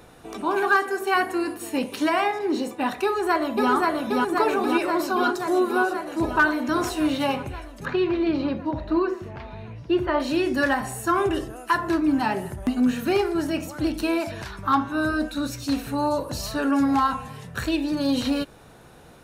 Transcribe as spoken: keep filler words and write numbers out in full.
Bonjour à tous et à toutes, c'est Clem, j'espère que vous allez bien. Vous allez bien. Donc aujourd'hui on se retrouve pour parler d'un sujet privilégié pour tous. Il s'agit de la sangle abdominale. Donc je vais vous expliquer un peu tout ce qu'il faut selon moi privilégier